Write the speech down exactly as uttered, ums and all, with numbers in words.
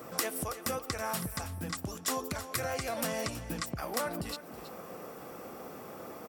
The photographer, the photo kakra ya me. I want it.